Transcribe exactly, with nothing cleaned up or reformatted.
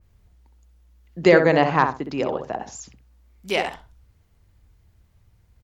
they're going to have to deal with us. Yeah.